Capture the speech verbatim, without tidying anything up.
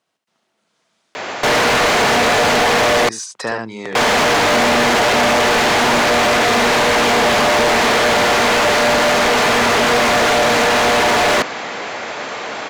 It's ten years.